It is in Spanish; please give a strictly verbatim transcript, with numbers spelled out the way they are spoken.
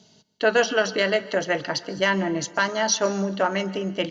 Todos los dialectos del castellano en España son mutuamente inteligibles.